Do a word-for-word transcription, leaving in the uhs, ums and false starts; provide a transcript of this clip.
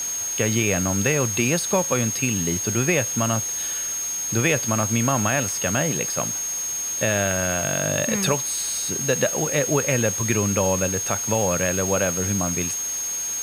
genom det, och det skapar ju en tillit, och då vet man att då vet man att min mamma älskar mig liksom. Eh, mm. trots det, och, eller på grund av eller tack vare eller whatever, hur man vill